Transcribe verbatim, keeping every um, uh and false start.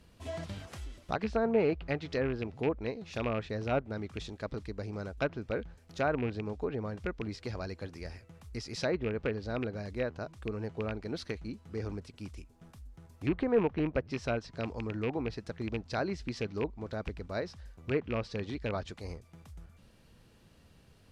पाकिस्तान में एक anti terrorism court ने शमा और शहजाद नामी क्रिश्चियन कपल के बहिमाना कत्ल पर चार मुलजिमों को रिमांड पर पुलिस के हवाले कर दिया है। इस ईसाई जोड़े पर इल्जाम लगाया गया था कि उन्होंने कुरान के नुस्खे की बेहुरमती की थी। यूके में मुकीम पच्चीस साल से कम उम्र लोगों में से तकरीबन चालीस फीसद लोग मोटापे के बायस वेट लॉस सर्जरी करवा चुके हैं।